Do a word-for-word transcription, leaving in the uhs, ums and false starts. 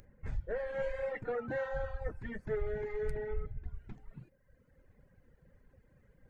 et qu'on a sucé.